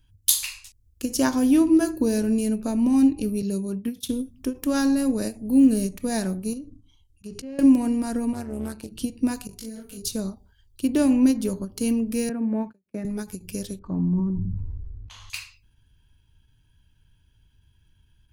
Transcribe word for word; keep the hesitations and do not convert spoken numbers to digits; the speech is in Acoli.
Kicako yub me kwero nino pa mon i wi lobo ducu tutwalle wek gunge twerogi giter mon marom aroma ki kit ma kitiro ki co ki dong me juko tim gero mo keken ma kiketo i kom mon.